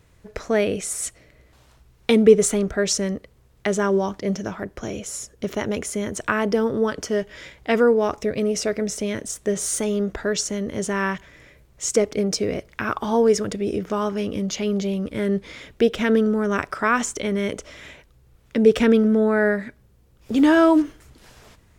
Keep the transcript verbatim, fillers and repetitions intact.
place and be the same person as I walked into the hard place, if that makes sense. I don't want to ever walk through any circumstance the same person as I stepped into it. I always want to be evolving and changing and becoming more like Christ in it and becoming more, you know,